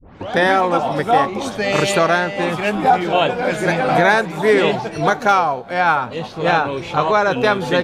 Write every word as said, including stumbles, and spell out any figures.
Hotel, como é que é? Restaurante. Grande View. Macau. Yeah, yeah. Agora temos aqui.